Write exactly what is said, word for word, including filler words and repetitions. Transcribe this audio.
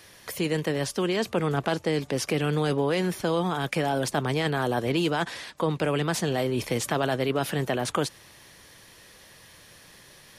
Occidente de Asturias, por una parte, el pesquero Nuevo Enzo ha quedado esta mañana a la deriva con problemas en la hélice. Estaba a la deriva frente a las costas